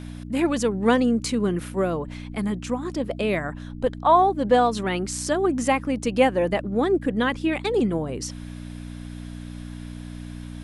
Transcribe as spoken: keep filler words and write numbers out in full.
There was a running to and fro and a draught of air, but all the bells rang so exactly together that one could not hear any noise.